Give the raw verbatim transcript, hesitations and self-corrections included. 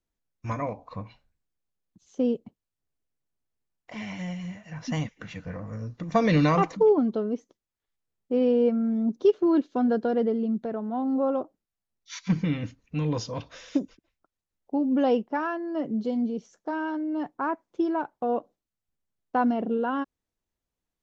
Marocco. Sì, Eh, era semplice però. Fammene un altro. appunto, ho visto. Ehm, chi fu il fondatore dell'impero mongolo? Non lo so. Kublai Khan, Gengis Khan, Attila o Tamerlano?